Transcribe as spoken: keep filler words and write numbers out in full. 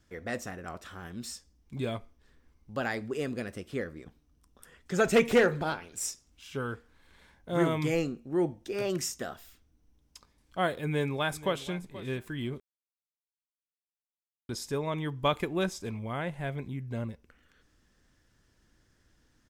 your bedside at all times. Yeah. But I am going to take care of you. Because I take care of mines. Sure. Real um, gang, real gang stuff. All right, and then last and then question, last question. Uh, for you. Is still on your bucket list, and why haven't you done it?